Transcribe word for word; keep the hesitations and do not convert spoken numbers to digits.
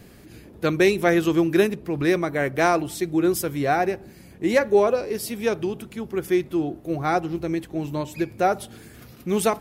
Também vai resolver um grande problema, gargalo, segurança viária. E agora esse viaduto que o prefeito Conrado, juntamente com os nossos deputados, nos